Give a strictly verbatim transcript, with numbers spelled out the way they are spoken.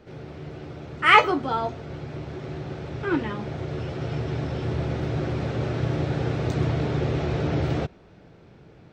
I have a bow. I don't know.